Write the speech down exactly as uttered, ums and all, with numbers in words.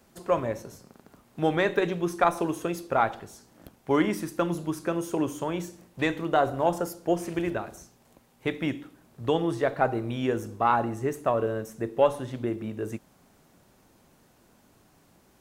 promessas. O momento é de buscar soluções práticas. Por isso, estamos buscando soluções dentro das nossas possibilidades. Repito, donos de academias, bares, restaurantes, depósitos de bebidas e